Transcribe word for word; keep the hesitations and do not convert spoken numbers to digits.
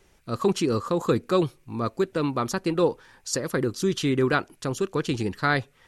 không chỉ ở khâu khởi công mà quyết tâm bám sát tiến độ sẽ phải được duy trì đều đặn trong suốt quá trình triển khai,